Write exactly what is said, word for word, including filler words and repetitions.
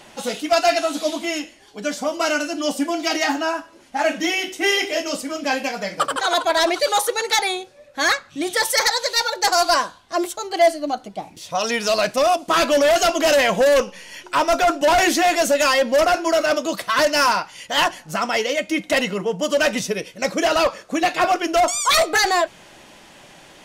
আচ্ছা কি বাতা কথা কম কি ওই যে সোমবার এটা নসিমন গাড়ি আহে না আরে দি ঠিক এই নসিমন গাড়ি টাকা দেখ কালা পাড়া আমি তো নসিমন গাড়ি হ্যাঁ নিজের চেহারা তো দেখ দেখোগা আমি সুন্দর আছি তোমার থেকে শালির জ্বালায় তো পাগল হয়ে যাবো গারে হন আমাকে বয়স হয়ে গেছে গা এই মোড়ান মোড়ান আমাকে খায় না হ্যাঁ জামাই রে টিটকারি করবো বোঝো না কিসেরে না খুলে লাও খুলে কাপড় পিন্দো ওই বানার